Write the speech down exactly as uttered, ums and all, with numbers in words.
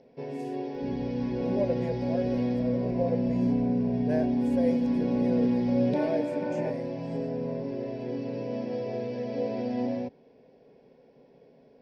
We want to be a part of that. We want to be that faith community where lives are changed.